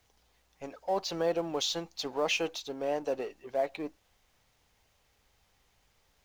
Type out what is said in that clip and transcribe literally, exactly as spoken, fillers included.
An ultimatum was sent to Russia to demand that it evacuate